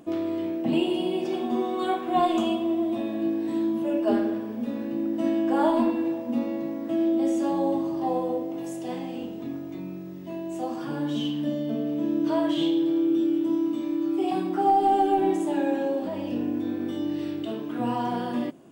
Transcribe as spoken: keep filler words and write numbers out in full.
bleeding or praying, forgotten, gone is all hope of staying. So hush, hush, the anchors are away. Don't cry.